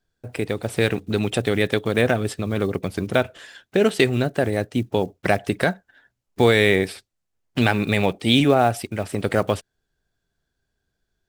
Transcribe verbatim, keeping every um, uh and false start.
que tengo que hacer de mucha teoría, tengo que leer, a veces no me logro concentrar. Pero si es una tarea tipo práctica, pues me, me motiva, si- lo siento que va a pasar.